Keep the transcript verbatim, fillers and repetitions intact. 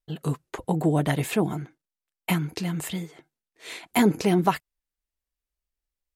upp och går därifrån. Äntligen fri. Äntligen vacker.